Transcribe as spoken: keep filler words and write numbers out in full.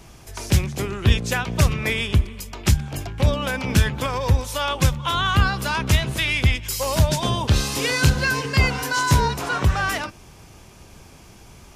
Seems to reach out for me, pulling me closer with arms I can see. Oh, you don't need much to buy a